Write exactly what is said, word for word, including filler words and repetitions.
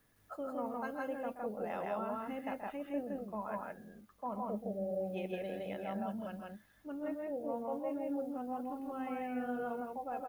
คือน้องตั้งนาฬิกาปลุกแล้วว่าให้แบบให้ตื่นก่อนก่อนหกโมงเย็นอะไรอย่างเงี้ยแล้วมันมันมันไม่ปลุกเราก็ไม่รู้เหมือนกันว่าทำไมเราก็แบบ